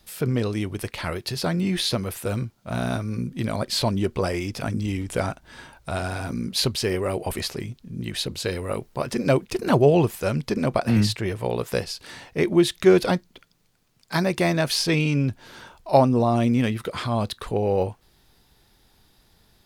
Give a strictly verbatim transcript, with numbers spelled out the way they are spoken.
familiar with the characters. I knew some of them, um, you know, like Sonya Blade. I knew that um, Sub-Zero, obviously knew Sub-Zero, but I didn't know didn't know all of them. Didn't know about the mm. history of all of this. It was good. I and again, I've seen online, you know, you've got hardcore